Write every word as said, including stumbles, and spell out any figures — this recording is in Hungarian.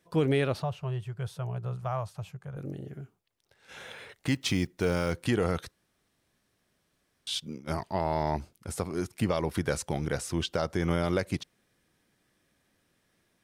Akkor miért azt hasonlítjuk össze majd a választások eredményével? Kicsit uh, kiröhögt a, ezt a kiváló Fidesz kongresszus, tehát én olyan lekicsit